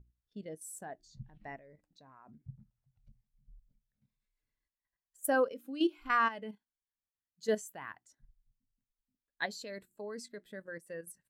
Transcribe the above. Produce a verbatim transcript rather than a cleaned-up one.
He does such a better job. So if we had just that, I shared four scripture verses